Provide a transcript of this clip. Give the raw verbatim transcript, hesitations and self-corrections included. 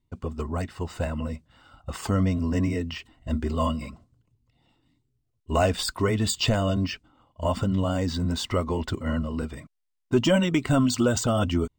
of the rightful family, affirming lineage and belonging. Life's greatest challenge often lies in the struggle to earn a living. The journey becomes less arduous